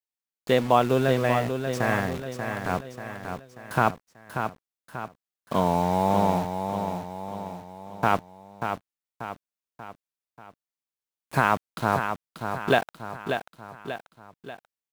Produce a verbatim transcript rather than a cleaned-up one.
เจมส์บอนด์รุ่นแรกๆใช่ครับครับครับครับครับอ๋อครับครับครับครับครับครับครับและครับและครับและครับและ